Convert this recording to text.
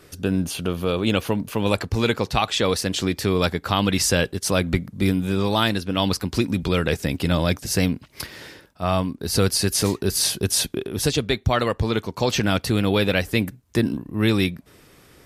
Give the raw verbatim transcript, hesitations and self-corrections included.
It's been sort of, uh, you know, from, from like a political talk show essentially to like a comedy set. It's like big, the line has been almost completely blurred, I think, you know, like the same. Um, so it's, it's, a, it's, it's, it's such a big part of our political culture now too, in a way that I think didn't really